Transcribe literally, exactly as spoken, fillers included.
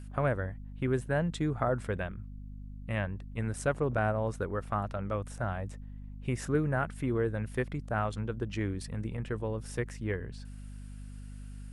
However, he was then too hard for them, and, in the several battles that were fought on both sides, he slew not fewer than fifty thousand of the Jews in the interval of six years.